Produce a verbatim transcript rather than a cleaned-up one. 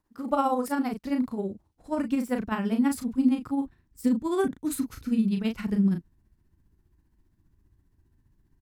गोबाव जानाय ट्रेनखौ हर गेजेर बारलायना सफैनायखौ जोबोद उसुखुथुयै नेबाय थादोंमोन।